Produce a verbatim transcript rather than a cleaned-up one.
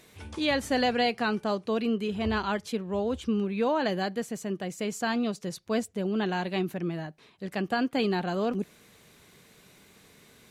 Y el célebre cantautor indígena Archie Roach murió a la edad de sesenta y seis años después de una larga enfermedad. El cantante y narrador